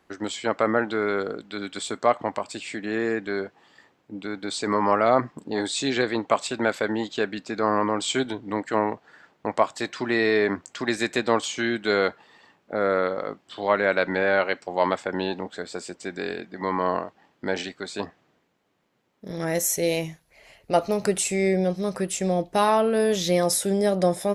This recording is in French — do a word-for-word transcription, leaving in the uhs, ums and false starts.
Je me souviens pas mal de, de, de ce parc en particulier, de, de, de ces moments-là. Et aussi, j'avais une partie de ma famille qui habitait dans, dans le sud, donc on, on partait tous les, tous les étés dans le sud euh, euh, pour aller à la mer et pour voir ma famille. Donc ça, ça, c'était des, des moments magiques aussi. Ouais, c'est... Maintenant que tu, maintenant que tu m'en parles, j'ai un souvenir d'enfance